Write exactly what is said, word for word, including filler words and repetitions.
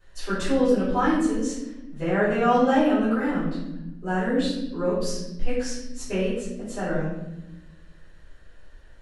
As for tools and appliances, there they all lay on the ground: ladders, ropes, picks, spades, et cetera.